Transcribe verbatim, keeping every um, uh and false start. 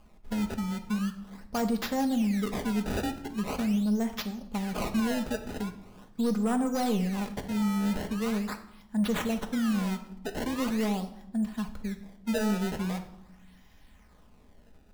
by determining that she would secretly send him a letter by a small gypsy who would run away without telling where she was, and just let him know that she was well and happy and all was well.